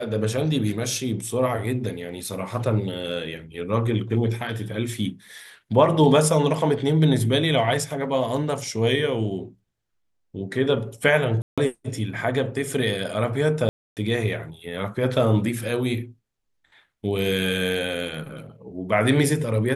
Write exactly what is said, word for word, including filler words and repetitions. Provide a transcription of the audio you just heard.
ده بشندي بيمشي بسرعة جدا يعني صراحة. آه، يعني الراجل كلمة حق تتقال فيه. برضه مثلا رقم اتنين بالنسبة لي، لو عايز حاجة بقى أنضف شوية و... وكده فعلا كواليتي الحاجة بتفرق. أرابياتا اتجاه يعني أرابياتا نضيف قوي و... وبعدين ميزة أرابياتا